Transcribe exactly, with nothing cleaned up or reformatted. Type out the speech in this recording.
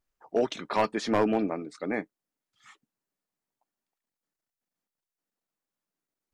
大きく変わってしまうもんなんですかね。